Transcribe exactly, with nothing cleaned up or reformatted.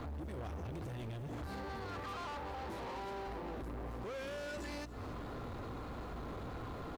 You be a while. I get the hang of it. Well, it